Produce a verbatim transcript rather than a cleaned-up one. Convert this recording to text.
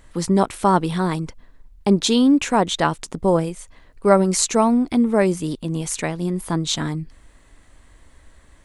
was not far behind, and Jean trudged after the boys, growing strong and rosy in the Australian sunshine.